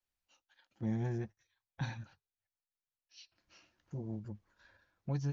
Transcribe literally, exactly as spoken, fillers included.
不是不是，不不不，我只